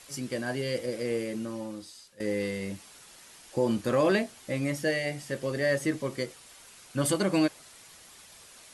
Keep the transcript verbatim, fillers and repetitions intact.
sin que nadie eh, eh, nos eh, controle en ese, se podría decir, porque nosotros con